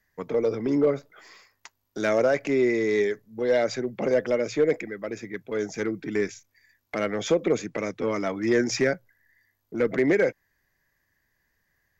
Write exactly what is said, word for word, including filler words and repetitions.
como todos los domingos. La verdad es que voy a hacer un par de aclaraciones que me parece que pueden ser útiles para nosotros y para toda la audiencia. Lo primero es